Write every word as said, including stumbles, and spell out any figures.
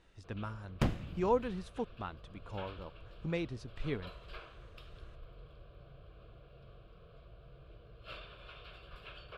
his demand. He ordered his footman to be called up, who made his appearance.